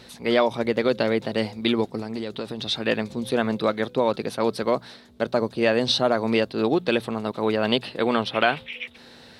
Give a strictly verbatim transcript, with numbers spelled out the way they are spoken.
Gehiago jakiteko eta baita ere Bilboko langile autodefentsa sarearen funtzionamentua gertuagotik ezagutzeko bertako kidea den Sara gonbidatu dugu, telefonoan daukagu jadanik. Egunon, Sara?